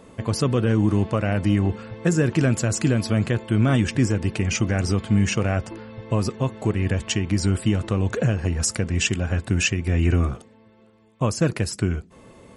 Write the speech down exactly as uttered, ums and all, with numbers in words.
A Szabad Európa Rádió ezerkilencszázkilencvenkettő. május tizedikén sugárzott műsorát az akkor érettségiző fiatalok elhelyezkedési lehetőségeiről. A szerkesztő